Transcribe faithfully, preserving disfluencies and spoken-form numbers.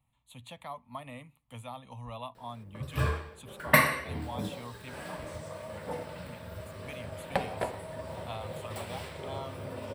So check out my name, Ghazali Ohorella, on YouTube. Subscribe and watch your favorite videos. videos. Um, sorry about that. Um,